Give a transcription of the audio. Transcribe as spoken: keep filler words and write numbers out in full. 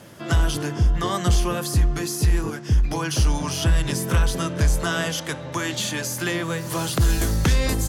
Однажды, но нашла в себе силы. Больше уже не страшно, ты знаешь, как быть счастливой. Важно любить.